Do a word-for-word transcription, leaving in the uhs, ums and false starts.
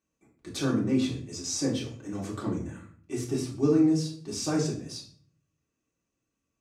Determination is essential in overcoming them. It's this willingness, decisiveness,